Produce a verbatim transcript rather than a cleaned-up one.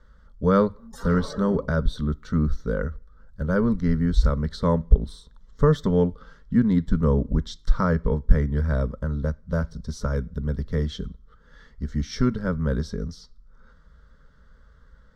Well, there is no absolute truth there, and I will give you some examples. First of all, you need to know which type of pain you have and let that decide the medication, if you should have medicines.